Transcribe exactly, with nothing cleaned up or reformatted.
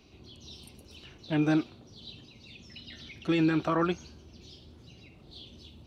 and then clean them thoroughly.